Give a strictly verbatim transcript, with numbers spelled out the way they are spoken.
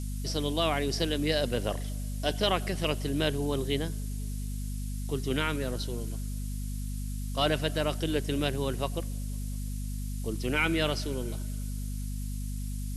صلى الله عليه وسلم: يا أبا ذر، أترى كثرة المال هو الغنى؟ قلت: نعم يا رسول الله. قال: فترى قلة المال هو الفقر؟ قلت: نعم يا رسول الله.